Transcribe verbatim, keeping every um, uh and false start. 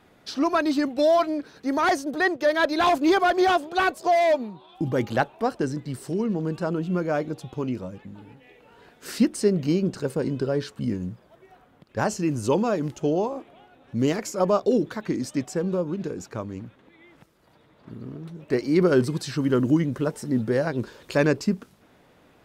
Schlummer nicht im Boden. Die meisten Blindgänger, die laufen hier bei mir auf dem Platz rum. Und bei Gladbach, da sind die Fohlen momentan noch nicht mal geeignet zum Ponyreiten. vierzehn Gegentreffer in drei Spielen. Da hast du den Sommer im Tor, merkst aber, oh, Kacke, ist Dezember, Winter is coming. Der Eberl sucht sich schon wieder einen ruhigen Platz in den Bergen. Kleiner Tipp,